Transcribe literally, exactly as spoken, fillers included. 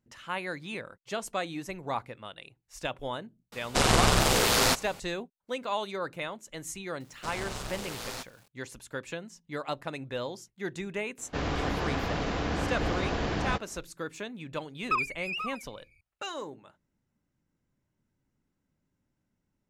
entire year just by using Rocket Money. Step one, download Rocket Money. Step two, link all your accounts and see your entire spending picture, your subscriptions, your upcoming bills, your due dates, everything. Step three, tap a subscription you don't use and cancel it. Boom!